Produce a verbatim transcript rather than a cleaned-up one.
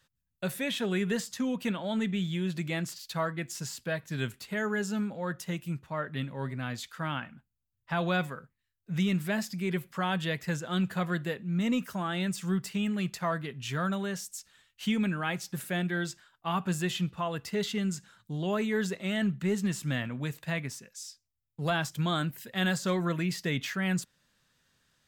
Officially, this tool can only be used against targets suspected of terrorism or taking part in organized crime. However, the investigative project has uncovered that many clients routinely target journalists, human rights defenders, opposition politicians, lawyers, and businessmen with Pegasus. Last month, N S O released a trans